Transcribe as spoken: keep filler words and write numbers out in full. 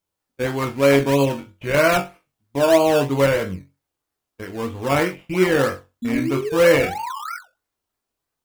It was labeled Jeff Baldwin. It was right here in the fridge.